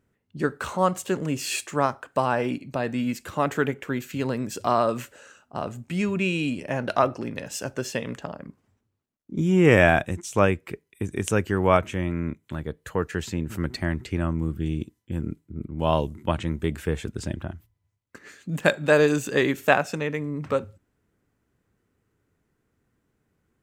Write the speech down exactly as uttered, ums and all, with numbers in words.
you're constantly struck by by these contradictory feelings of of beauty and ugliness at the same time. Yeah, it's like it's like you're watching like a torture scene from a Tarantino movie in while watching Big Fish at the same time. That that is a fascinating but